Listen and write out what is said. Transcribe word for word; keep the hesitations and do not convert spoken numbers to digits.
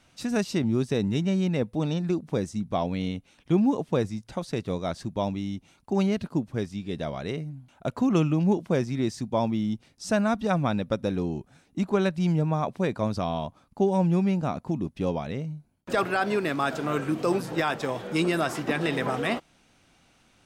ရှစ်ဆယ့်ရှစ်မျိုးဆက်ငြိမ်းချမ်းရေးနဲ့ပွင့်လင်းလူအဖွဲ့အစည်းပါဝင်လူမှုအဖွဲ့အစည်း၆၀ကျော်ကစုပေါင်းပြီးကွန်ရက်တစ်ခုဖွဲ့စည်းခဲ့ကြပါတယ်။အခုလိုလူမှုအဖွဲ့အစည်းတွေစုပေါင်းပြီးဆန္ဒပြမှာနဲ့ပတ်သက်လို့ Equality မြန်မာအဖွဲ့ခေါင်းဆောင်ကိုအောင်မျိုးမင်းကအခုလိုပြောပါတယ်။ကြောက်တရားမျိုးနယ်မှာကျွန်တော်တို့လူသုံးရာကျော်ငြိမ်းချမ်းစွာစီတန်းလှည့်လည်ပါမယ်။